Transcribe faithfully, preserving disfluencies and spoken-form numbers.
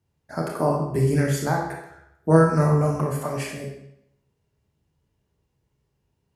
app called Beginner Slack were no longer functioning.